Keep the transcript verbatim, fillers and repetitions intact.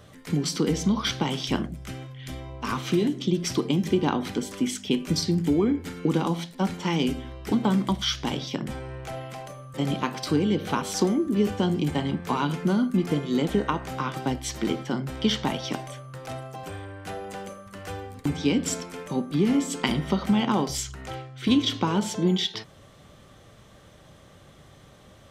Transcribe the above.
musst du es noch speichern. Dafür klickst du entweder auf das Diskettensymbol oder auf Datei und dann auf Speichern. Deine aktuelle Fassung wird dann in deinem Ordner mit den Level-Up-Arbeitsblättern gespeichert. Und jetzt probier es einfach mal aus. Viel Spaß wünscht